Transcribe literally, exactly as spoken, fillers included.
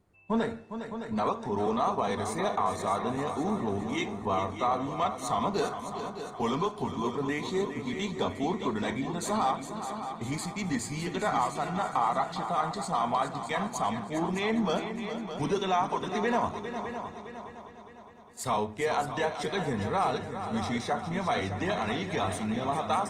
නව කොරෝනා වෛරසය ආසාදනය වූ රෝගියෙක් වාර්තා වීමත් සමග කොළඹ කොටුව ප්‍රදේශයේ පිහිටි ගෆූර් ගොඩනැගිල්ල සහ එහි සිටි දෙසීයකට ආසන්න ආරක්ෂක අංශ සමාජිකයන් සම්පූර්ණයෙන්ම හුදකලා කොට තිබෙනවා. සෞඛ්‍ය අධ්‍යක්ෂක ජෙනරාල් විශේෂඥ වෛද්‍ය අනිල් ග්‍යාසිංහ මහතා